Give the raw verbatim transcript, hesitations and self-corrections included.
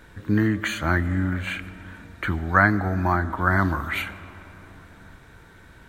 Techniques I use to wrangle my grammars.